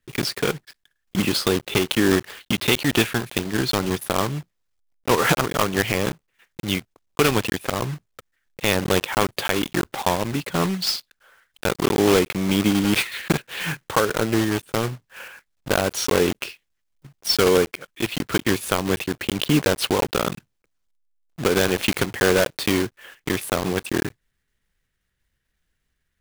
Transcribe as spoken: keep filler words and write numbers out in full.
is cooked. You just like take your you take your different fingers on your thumb or on your hand, and you put them with your thumb, and like how tight your palm becomes, that little like meaty part under your thumb, that's like, so like if you put your thumb with your pinky, that's well done. But then if you compare that to your thumb with your